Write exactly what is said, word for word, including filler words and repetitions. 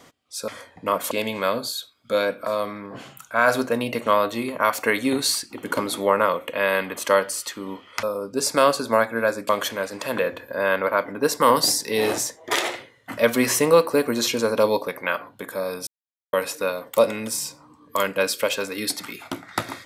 So not gaming mouse, but um, as with any technology, after use it becomes worn out and it starts to uh, this mouse is marketed as a function as intended, and what happened to this mouse is every single click registers as a double click now, because of course the buttons aren't as fresh as they used to be.